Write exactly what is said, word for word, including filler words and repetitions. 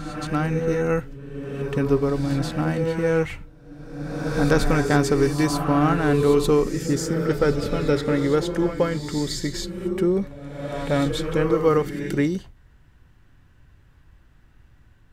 nine here, ten to the power of minus nine here, and that's going to cancel with this one. And also if we simplify this one, that's going to give us two point two six two times ten to the power of three